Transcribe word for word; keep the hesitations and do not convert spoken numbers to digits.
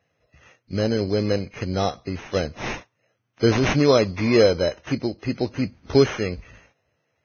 Men and women cannot be friends. There's this new idea that people people keep pushing